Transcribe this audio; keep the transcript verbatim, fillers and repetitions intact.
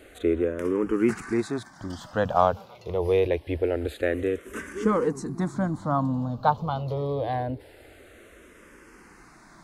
area. We want to reach places to spread art in a way like people understand it. Sure, it's different from Kathmandu and